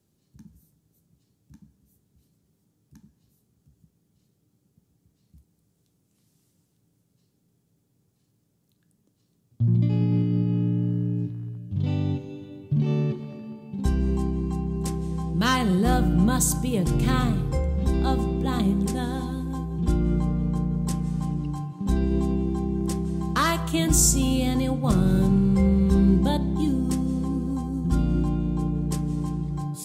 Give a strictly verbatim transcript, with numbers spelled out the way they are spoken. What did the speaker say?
My love must be a kind of blind love. I can't see anyone but you.